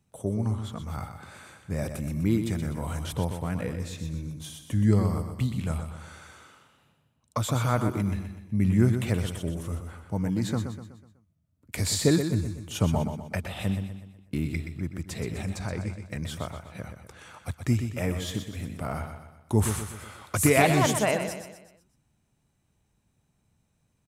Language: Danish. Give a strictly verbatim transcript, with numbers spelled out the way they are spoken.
kroner, som har været i medierne, hvor han står foran alle sine dyre biler. Og så har du en miljøkatastrofe, hvor man ligesom kan sælge den, som om, at han ikke vil betale. Han tager ikke ansvar her. Og det er jo simpelthen bare guf. Og det er det.